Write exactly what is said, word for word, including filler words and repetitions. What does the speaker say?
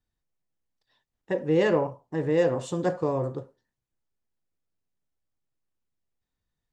È vero, è vero, sono d'accordo.